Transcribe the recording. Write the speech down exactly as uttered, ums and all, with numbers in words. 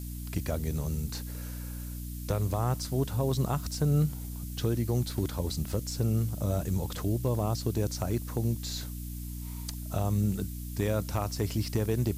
gegangen. Und dann war zweitausendachtzehn, Entschuldigung, zweitausendvierzehn, äh, im Oktober war so der Zeitpunkt, ähm, der tatsächlich der Wendepunkt